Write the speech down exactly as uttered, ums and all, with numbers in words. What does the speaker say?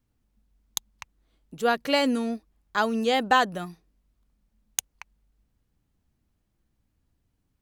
Juaklenu au nyi badon.